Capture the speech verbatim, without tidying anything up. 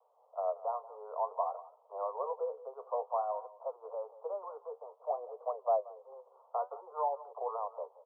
uh, down here on the bottom. You know, a little bit bigger profile, heavier heads. Today we're fishing twenty to twenty-five P G, uh, so these are all three-quarter ounce heads.